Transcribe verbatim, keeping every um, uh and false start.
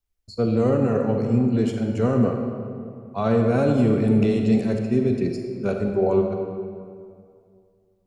As a learner of English and German, I value engaging activities that involve